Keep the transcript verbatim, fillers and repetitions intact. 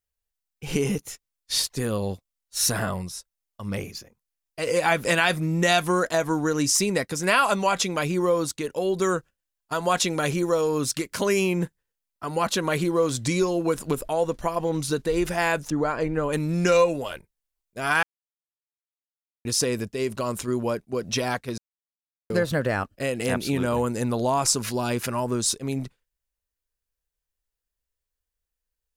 it still sounds amazing. I've, and I've never, ever really seen that, because now I'm watching my heroes get older. I'm watching my heroes get clean. I'm watching my heroes deal with, with all the problems that they've had throughout, you know, and no one, I to say that they've gone through what, what Jack has. There's no doubt. And, and you know, and, and the loss of life and all those, I mean,